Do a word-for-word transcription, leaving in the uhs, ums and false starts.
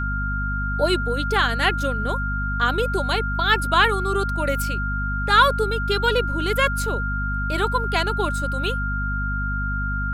ওই বইটা আনার জন্য আমি তোমায় পাঁচবার অনুরোধ করেছি, তাও তুমি কেবলই ভুলে যাচ্ছ। এরকম কেন করছো তুমি?